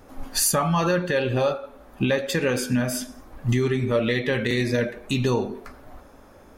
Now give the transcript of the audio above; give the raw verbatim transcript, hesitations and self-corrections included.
Some others tell her lecherousness during her later days at Edo.